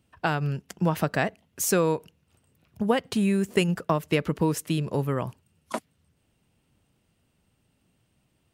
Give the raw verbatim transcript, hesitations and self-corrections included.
um, Muafakat. So what do you think of their proposed theme overall?